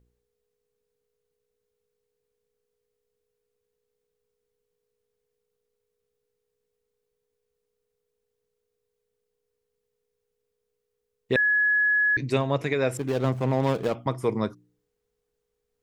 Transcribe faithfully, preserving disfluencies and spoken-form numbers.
Canıma tak ederse bir yerden sonra onu yapmak zorunda